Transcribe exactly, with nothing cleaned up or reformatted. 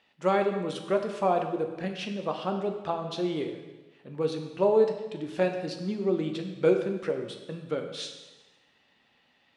Dryden was gratified with a pension of a hundred pounds a year, and was employed to defend his new religion both in prose and verse.